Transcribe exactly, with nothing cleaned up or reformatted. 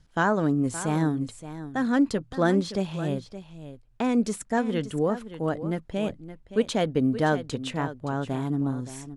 Following the sound, the hunter plunged ahead and discovered a dwarf caught in a pit, which had been dug to trap wild animals.